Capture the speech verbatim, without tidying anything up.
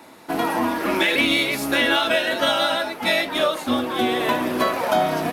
Me diste la verdad que yo soñé.